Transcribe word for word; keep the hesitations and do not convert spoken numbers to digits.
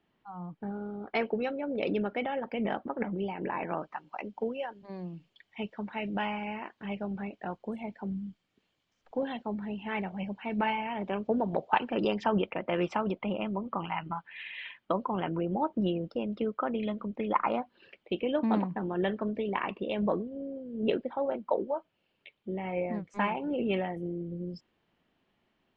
Ờ. Ờ, em cũng giống giống vậy nhưng mà cái đó là cái đợt bắt đầu đi làm lại rồi tầm khoảng cuối um, Ừm. hai không hai ba á, hai không hai ờ, cuối hai không cuối hai không hai hai đầu hai không hai ba á, là trong cũng một một khoảng thời gian sau dịch rồi tại vì sau dịch thì em vẫn còn làm ờ, vẫn còn làm remote nhiều chứ em chưa có đi lên công ty lại á thì cái lúc mà bắt Ừm. đầu mà lên công ty lại thì em vẫn giữ cái thói quen cũ á là Ừm, ừm. sáng như vậy là